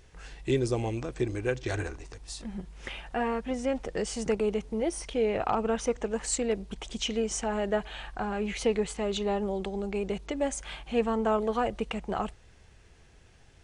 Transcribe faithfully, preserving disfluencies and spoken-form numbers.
Eyni zamanda fermerlər gəlir əldə edə bilsin. Prezident, siz də qeyd etdiniz ki, aqrar sektorda xüsusilə bitkiçilik sahədə yüksək göstəricilərin olduğunu qeyd etdi. Bəs heyvandarlığa diqqətini artdırır.